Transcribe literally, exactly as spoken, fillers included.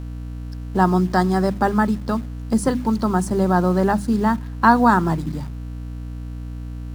La montaña de Palmarito es el punto más elevado de la fila Agua Amarilla.